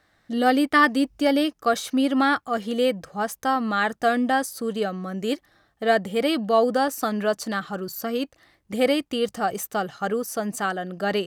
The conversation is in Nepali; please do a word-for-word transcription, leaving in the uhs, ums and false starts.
ललितादित्यले कश्मीरमा अहिले ध्वस्त मार्तण्ड सूर्य मन्दिर र धेरै बौद्ध संरचनाहरूसहित धेरै तीर्थस्थलहरू सञ्चालन गरे।